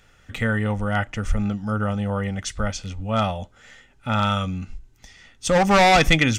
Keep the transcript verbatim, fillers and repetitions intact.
carryover actor from the Murder on the Orient Express as well. Um, so overall, I think it is